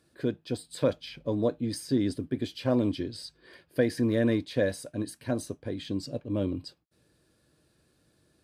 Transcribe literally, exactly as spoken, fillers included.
could just touch on what you see as the biggest challenges facing the N H S and its cancer patients at the moment.